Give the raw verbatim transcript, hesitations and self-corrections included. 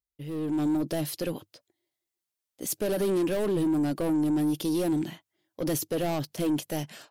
hur man mådde efteråt. Det spelade ingen roll hur många gånger man gick igenom det och desperat tänkte